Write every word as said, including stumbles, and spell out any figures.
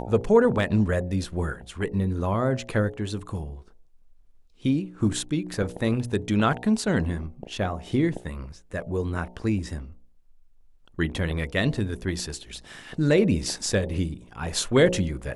The porter went and read these words written in large characters of gold. He who speaks of things that do not concern him shall hear things that will not please him. Returning again to the three sisters, "Ladies," said he, "I swear to you that